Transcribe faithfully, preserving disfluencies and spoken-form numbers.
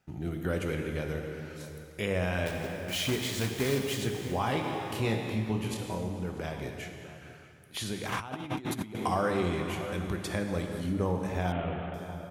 knew we graduated together. And she, she's like, Dave, she's like, why can't people just own their baggage? She's like, how do you get to be our age and pretend like you don't have